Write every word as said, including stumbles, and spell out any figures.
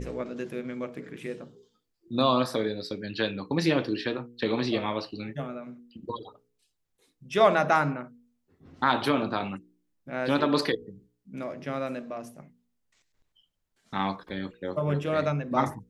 quando ho detto che mi è morto il criceto. No, non stavo vedendo, sto piangendo. Come si chiama il tuo criceto? Cioè, come si chiamava, scusami? Jonathan. Jonathan. Ah, Jonathan. Eh, Jonathan sì. Boschetti? No, Jonathan e basta. Ah, ok, ok. ok. Proprio okay. Jonathan e basta. Ah.